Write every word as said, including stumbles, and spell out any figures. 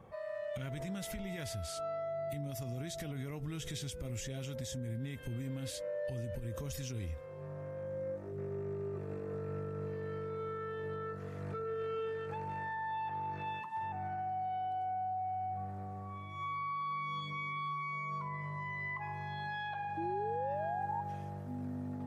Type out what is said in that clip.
Αγαπητοί μας φίλοι, γεια σας. Είμαι ο Θοδωρής Καλογερόπουλος και σας παρουσιάζω τη σημερινή εκπομπή μας «Ο Διπορικός στη ζωή».